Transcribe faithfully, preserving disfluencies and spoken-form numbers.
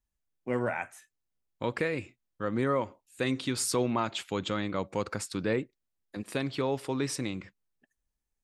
where we're at. Okay, Ramiro, thank you so much for joining our podcast today. And thank you all for listening.